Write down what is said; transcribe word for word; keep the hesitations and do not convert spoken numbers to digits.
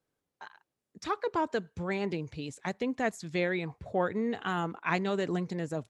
Talk about the branding piece. I think that's very important. Um, I know that LinkedIn is a